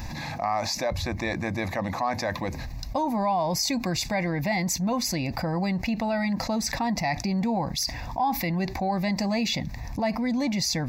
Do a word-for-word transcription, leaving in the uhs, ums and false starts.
uh, steps that, they, that they've come in contact with. Overall, super spreader events mostly occur when people are in close contact indoors, often with poor ventilation, like religious services.